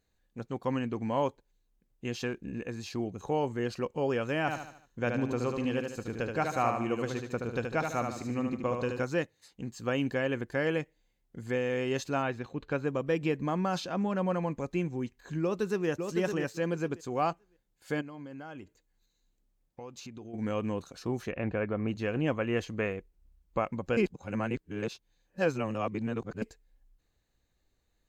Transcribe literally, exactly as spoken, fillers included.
נתנו כל מיני דוגמאות, יש איזשהו רחוב ויש לו אור ירח, והדמות הזאת היא נראית קצת יותר ככה, והיא לובשת קצת יותר ככה, בסגנון טיפה יותר כזה, עם צבעים כאלה וכאלה, ויש לה איזה חוט כזה בבגד, ממש המון המון המון פרטים, והוא יקלוט את זה ויצליח ליישם את זה בצורה פנומנלית. עוד שדרוג מאוד מאוד חשוב, שאין כרגע מידג'רני, אבל יש בפרק, בוחלמני, יש הזלון רביד מדוקדית.